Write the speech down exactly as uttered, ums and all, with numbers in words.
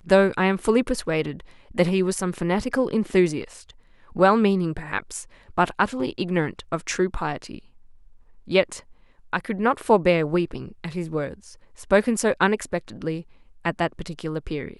though I am fully persuaded that he was some fanatical enthusiast, well-meaning perhaps, but utterly ignorant of true piety. Yet I could not forbear weeping at his words, spoken so unexpectedly at that particular period.